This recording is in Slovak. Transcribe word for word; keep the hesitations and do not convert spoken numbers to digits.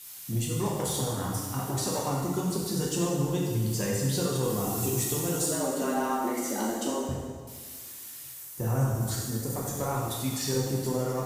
Když mi bylo osmnáct a už se o antikoncepci začalo mluvit více, jsem se rozhodla, že už tohle do svého těla dát nechci a začalo. Tyhle hustý, mě to fakt připadá hustý tři roky tolerovat